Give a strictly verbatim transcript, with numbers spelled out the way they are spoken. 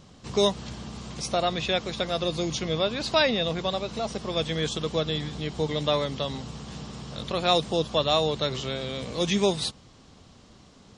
Staramy się jakoś tak na drodze utrzymywać. Jest fajnie, no chyba nawet klasę prowadzimy, jeszcze dokładnie nie pooglądałem tam. Trochę aut poodpadało, także o dziwo